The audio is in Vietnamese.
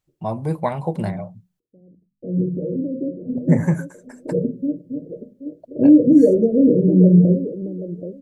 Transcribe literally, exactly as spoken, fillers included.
mà không biết quán khúc nào. ví dụ ví dụ như ví dụ mà mình phải